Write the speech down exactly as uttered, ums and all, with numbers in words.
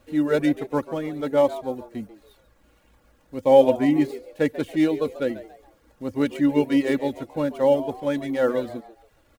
you ready to proclaim the gospel of peace. With all of these, take the shield of faith, with which you will be able to quench all the flaming arrows of